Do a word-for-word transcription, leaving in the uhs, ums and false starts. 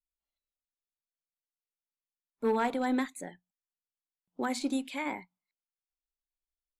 But why do I matter? Why should you care?